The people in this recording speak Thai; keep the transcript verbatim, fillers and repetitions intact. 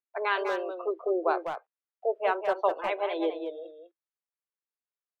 งานมึงคือกูแบบกูพยายามจะส่งให้ภายในเย็นนี้